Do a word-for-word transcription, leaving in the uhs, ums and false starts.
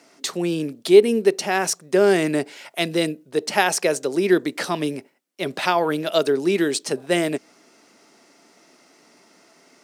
between getting the task done and then the task as the leader becoming empowering other leaders to then